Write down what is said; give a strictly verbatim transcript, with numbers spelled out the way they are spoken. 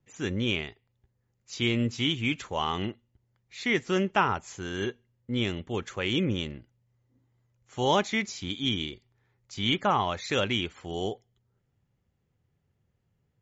自念，寝疾于床，世尊大慈，宁不垂悯？佛知其意，即告舍利弗。